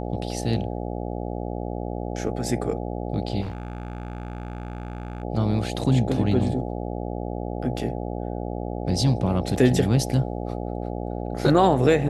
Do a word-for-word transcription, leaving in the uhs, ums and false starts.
en pixels. Je vois pas c'est quoi. Ok. Non mais moi je suis trop nul pour les noms. Ok. Vas-y, on parle un peu de Kanye West là. Non, en vrai.